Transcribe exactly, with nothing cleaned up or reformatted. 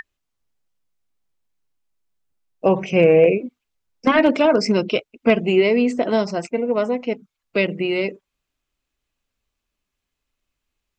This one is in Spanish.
Ok. Claro, claro, sino que perdí de vista, no, ¿sabes qué es lo que pasa? Que perdí de,